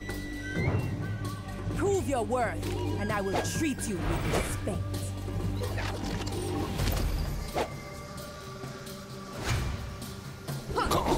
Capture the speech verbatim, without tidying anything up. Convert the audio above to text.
Prove your worth, and I will treat you with respect.